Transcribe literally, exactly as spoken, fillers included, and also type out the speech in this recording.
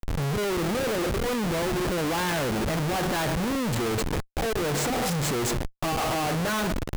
very little if we know clarity. And what that means is polar substances are, are not